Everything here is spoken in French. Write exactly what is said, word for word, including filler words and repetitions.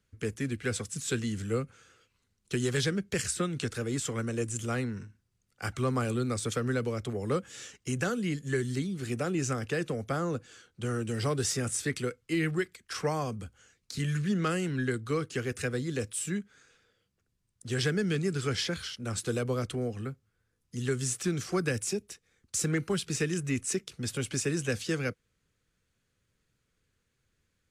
Pété depuis la sortie de ce livre-là, qu'il n'y avait jamais personne qui a travaillé sur la maladie de Lyme à Plum Island, dans ce fameux laboratoire-là. Et dans les, le livre et dans les enquêtes, on parle d'un, d'un genre de scientifique, là, Eric Traub, qui est lui-même le gars qui aurait travaillé là-dessus. Il n'a jamais mené de recherche dans ce laboratoire-là. Il l'a visité une fois d'atite, puis c'est même pas un spécialiste d'éthique, mais c'est un spécialiste de la fièvre.